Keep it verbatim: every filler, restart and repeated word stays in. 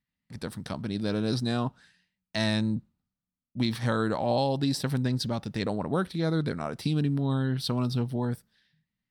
a different company that it is now. And we've heard all these different things about that they don't want to work together. They're not a team anymore, so on and so forth.